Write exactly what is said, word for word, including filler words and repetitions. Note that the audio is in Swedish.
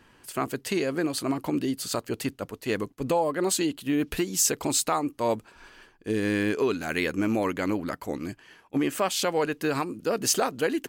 framför tvn, och så när man kom dit så satt vi och tittade på tv, och på dagarna så gick det ju priser konstant av uh, Ullared med Morgan, Ola, Conny. Och min farsa var lite, han det sladdrade lite